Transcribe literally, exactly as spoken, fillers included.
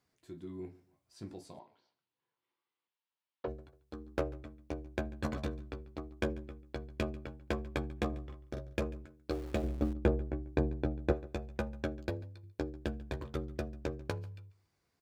to do simple songs.